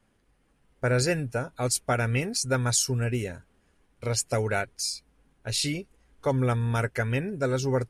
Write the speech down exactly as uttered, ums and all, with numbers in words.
Presenta els paraments de maçoneria, restaurats, així com l'emmarcament de les obertures.